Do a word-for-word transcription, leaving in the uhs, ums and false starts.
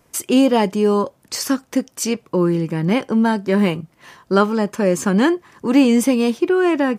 이 라디오 추석특집 오 일간의 음악여행 러브레터에서는 우리 인생의 희로애락